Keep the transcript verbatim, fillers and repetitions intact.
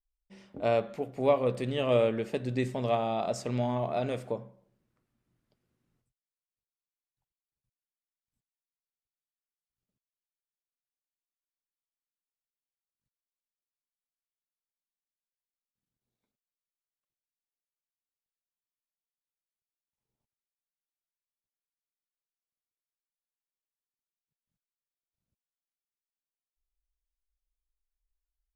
euh, pour pouvoir tenir euh, le fait de défendre à, à seulement à neuf quoi.